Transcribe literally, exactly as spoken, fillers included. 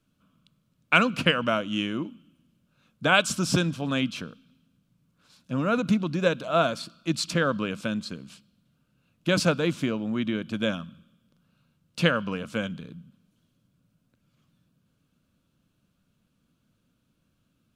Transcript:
I don't care about you. That's the sinful nature. And when other people do that to us, it's terribly offensive. Guess how they feel when we do it to them? Terribly offended.